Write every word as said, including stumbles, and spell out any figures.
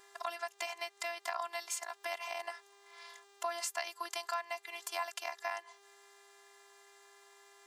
olivat tehneet töitä onnellisena perheenä. Pojasta ei kuitenkaan näkynyt jälkeäkään.